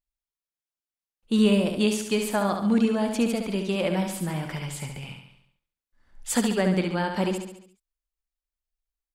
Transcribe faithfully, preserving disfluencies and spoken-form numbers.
이에 예수께서 무리와 제자들에게 말씀하여 가라사대, 서기관들과 바리새인들과